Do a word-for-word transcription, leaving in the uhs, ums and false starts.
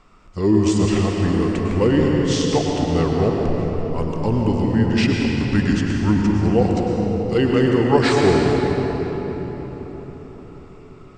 Those that had been at play stopped in their romp, and under the leadership of the biggest brute of the lot, they made a rush forward.